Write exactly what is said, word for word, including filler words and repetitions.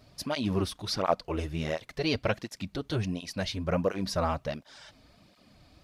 Mají v Rusku salát Olivier, který je prakticky totožný s naším bramborovým salátem.